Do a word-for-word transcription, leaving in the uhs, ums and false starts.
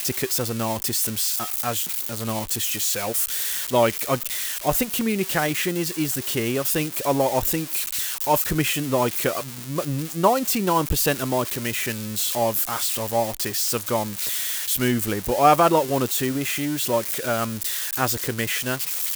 tickets as an artist as as an artist yourself. Like I I think communication is is the key. I think a lot I think I've commissioned like ninety-nine percent of my commissions I've asked of artists have gone smoothly, but I've had like one or two issues like um as a commissioner.